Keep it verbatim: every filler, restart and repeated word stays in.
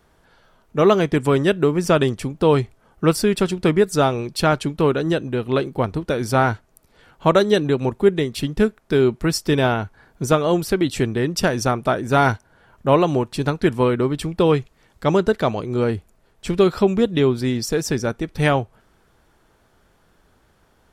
Đó là ngày tuyệt vời nhất đối với gia đình chúng tôi. Luật sư cho chúng tôi biết rằng cha chúng tôi đã nhận được lệnh quản thúc tại gia. Họ đã nhận được một quyết định chính thức từ Pristina rằng ông sẽ bị chuyển đến trại giam tại gia. Đó là một chiến thắng tuyệt vời đối với chúng tôi. Cảm ơn tất cả mọi người. Chúng tôi không biết điều gì sẽ xảy ra tiếp theo.